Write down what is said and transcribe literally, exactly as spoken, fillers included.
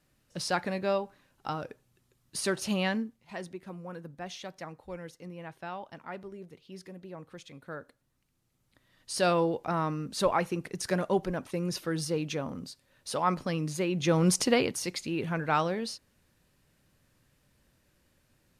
a second ago. Uh, Surtain has become one of the best shutdown corners in the N F L, and I believe that he's going to be on Christian Kirk. So, um, so I think it's going to open up things for Zay Jones. So I'm playing Zay Jones today at six thousand eight hundred dollars.